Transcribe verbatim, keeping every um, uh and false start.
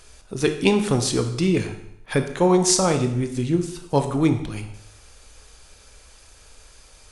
The infancy of Dia had coincided with the youth of Gwynplaine.